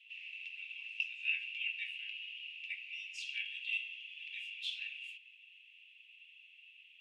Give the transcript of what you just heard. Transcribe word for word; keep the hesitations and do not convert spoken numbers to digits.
different techniques, strategy, and different style of